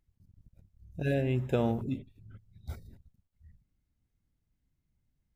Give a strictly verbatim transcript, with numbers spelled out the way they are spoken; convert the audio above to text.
É, então. e-